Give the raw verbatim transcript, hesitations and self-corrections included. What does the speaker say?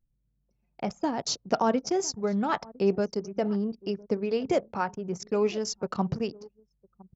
As such, the auditors were not able to determine if the related party disclosures were complete.